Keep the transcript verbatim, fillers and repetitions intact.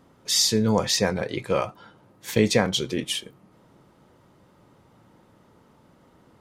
西诺县的一个非建制地区。